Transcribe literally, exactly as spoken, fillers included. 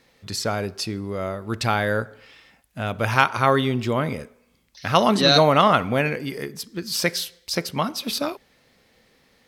decided to uh, retire. Uh, but how how are you enjoying it? How long's yeah. it been going on? When it's six six months or so?